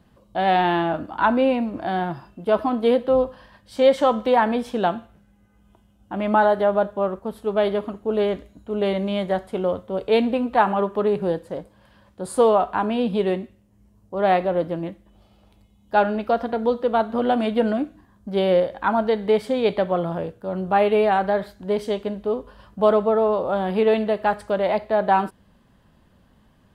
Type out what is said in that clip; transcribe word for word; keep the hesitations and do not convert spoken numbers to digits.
আমি যখন যেহেতু শেষ অবধি আমি ছিলাম, আমি মারা যাওয়ার পর খসরু ভাই যখন কুলে তুলে নিয়ে যাচ্ছিল, তো এন্ডিংটা আমার উপরেই হয়েছে। তো সো আমি হিরোইন ওরা এগারো জনের। কারণ এই কথাটা বলতে বাধ্য হলাম এই জন্যই যে আমাদের দেশেই এটা বলা হয়, কারণ বাইরে আদার্স দেশে কিন্তু বড় বড় হিরোইনরা কাজ করে একটা ডান্স